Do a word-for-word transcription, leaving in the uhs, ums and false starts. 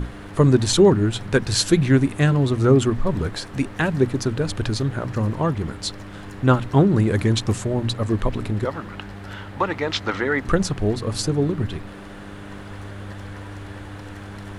From the disorders that disfigure the annals of those republics, the advocates of despotism have drawn arguments, not only against the forms of republican government, but against the very principles of civil liberty.